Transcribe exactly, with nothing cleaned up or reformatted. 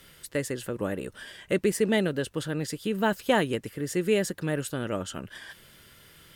στις τέσσερις Φεβρουαρίου, επισημαίνοντας πως ανησυχεί βαθιά για τη χρήση βίας εκ μέρους των Ρώσων.